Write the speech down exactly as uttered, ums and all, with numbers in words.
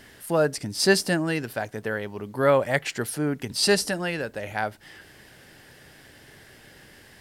floods consistently, the fact that they're able to grow extra food consistently, that they have